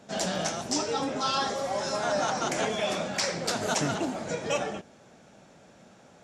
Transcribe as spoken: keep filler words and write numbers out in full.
Phút long thai